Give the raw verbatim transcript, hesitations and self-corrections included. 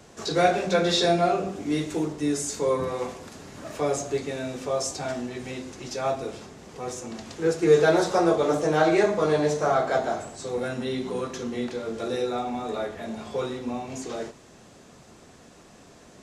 Tibetan traditional, we put this for uh, first beginning, first time we meet each other personally. Los tibetanos cuando conocen a alguien ponen esta kata. So when we go to meet uh, Dalai Lama, like and holy monks, like